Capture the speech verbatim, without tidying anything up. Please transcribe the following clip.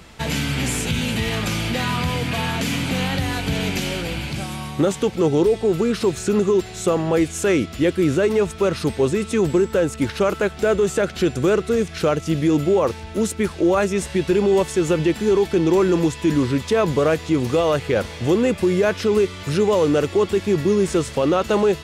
Наступного року вийшов сингл «Some Might Say», який зайняв першу позицію в британських чартах та досяг четвертої в чарті Billboard. Успіх Oasis підтримувався завдяки рок-н-рольному стилю життя братів Галлахер. Вони пиячили, вживали наркотики, билися з фанатами,